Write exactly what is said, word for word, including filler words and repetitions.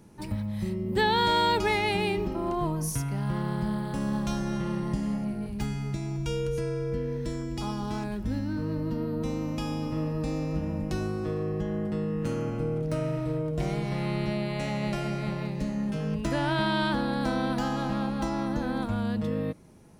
the rainbow skies are blue, and the